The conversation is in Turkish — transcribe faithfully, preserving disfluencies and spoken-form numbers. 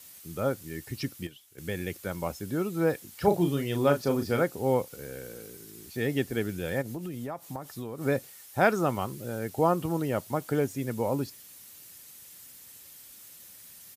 da küçük bir bellekten bahsediyoruz ve çok uzun yıllar çalışarak o e, şeye getirebildiler. Yani bunu yapmak zor ve her zaman e, kuantumunu yapmak, klasiğini bu alış